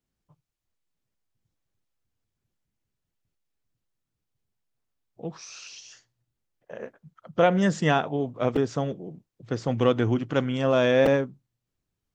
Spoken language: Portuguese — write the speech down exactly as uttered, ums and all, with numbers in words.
Oxi. Para mim, assim, a, o- a versão, a versão Brotherhood, para mim, ela é.